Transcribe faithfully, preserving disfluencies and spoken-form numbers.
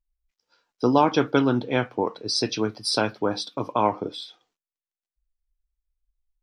The larger Billund Airport is situated southwest of Aarhus.